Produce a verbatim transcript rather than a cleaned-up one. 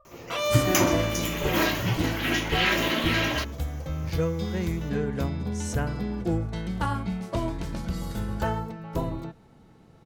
J'aurai une lance à eau.